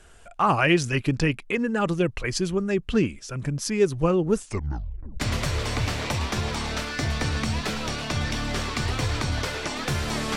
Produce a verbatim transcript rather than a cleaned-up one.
Eyes they can take in and out of their places when they please, and can see as well with them.